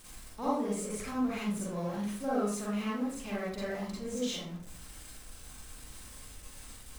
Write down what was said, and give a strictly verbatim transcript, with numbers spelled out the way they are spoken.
All this is comprehensible and flows from Hamlet's character and position.